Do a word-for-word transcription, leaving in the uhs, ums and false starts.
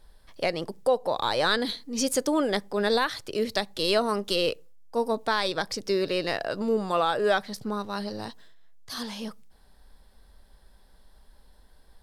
ja niin kuin koko ajan, niin sitten se tunne, kun ne lähti yhtäkkiä johonkin koko päiväksi tyyliin mummolaan yöksi, mä oon vaan silleen, täällä ei ole